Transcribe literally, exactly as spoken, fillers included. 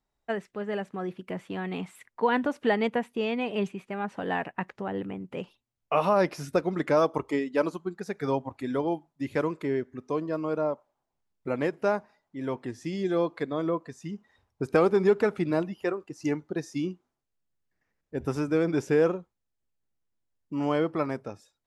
Después de las modificaciones, ¿cuántos planetas tiene el sistema solar actualmente? Ay, que se está complicada porque ya no supe en qué se quedó, porque luego dijeron que Plutón ya no era planeta, y lo que sí, y luego que no, y luego que sí. Pues tengo entendido que al final dijeron que siempre sí. Entonces deben de ser nueve planetas.